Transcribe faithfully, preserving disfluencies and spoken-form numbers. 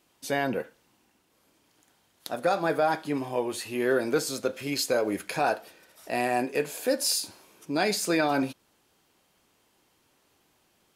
sander. I've got my vacuum hose here, and this is the piece that we've cut, and it fits nicely on here.